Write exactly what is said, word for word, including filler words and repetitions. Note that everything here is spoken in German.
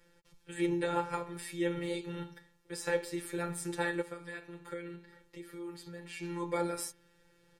Rinder haben vier Mägen, weshalb sie Pflanzenteile verwerten können, die für uns Menschen nur Ballast